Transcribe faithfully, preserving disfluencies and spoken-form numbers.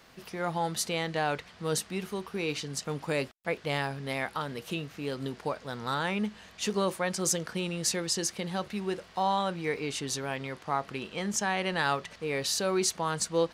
Make your home stand out. The most beautiful creations from Craig right down there on the Kingfield-New Portland line. Sugarloaf Rentals and Cleaning Services can help you with all of your issues around your property, inside and out. They are so responsible.